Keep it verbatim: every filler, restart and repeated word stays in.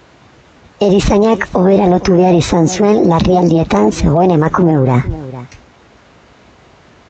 Erizainak ohera lotu behar izan zuen larrialdietan zegoen emakume hura.